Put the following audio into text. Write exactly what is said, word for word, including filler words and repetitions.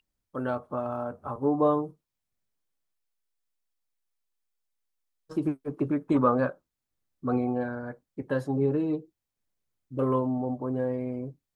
Pendapat aku Bang, masih lima puluh lima puluh Bang ya. Mengingat kita sendiri belum mempunyai